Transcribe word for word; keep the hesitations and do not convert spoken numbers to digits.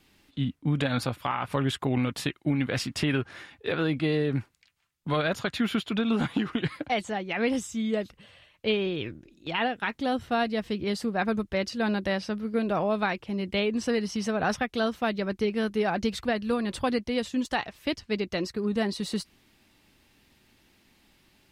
i uddannelser fra folkeskolen og til universitetet. Jeg ved ikke, øh, hvor attraktivt synes du det lyder, Julie? Altså, jeg vil da sige, at øh, jeg er ret glad for, at jeg fik S U, i hvert fald på bacheloren, og da jeg så begyndte at overveje kandidaten, så vil jeg sige, så var jeg også ret glad for, at jeg var dækket der, og det ikke skulle være et lån. Jeg tror, det er det, jeg synes, der er fedt ved det danske uddannelsessystem.